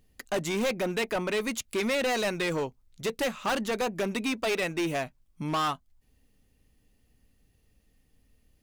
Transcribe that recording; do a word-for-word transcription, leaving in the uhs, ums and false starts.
ਅਜਿਹੇ ਗੰਦੇ ਕਮਰੇ ਵਿੱਚ ਕਿਵੇਂ ਰਹਿ ਲੈਂਦੇ ਹੋ ਜਿੱਥੇ ਹਰ ਜਗ੍ਹਾ ਗੰਦਗੀ ਪਈ ਰਹਿੰਦੀ ਹੈ? ਮਾਂ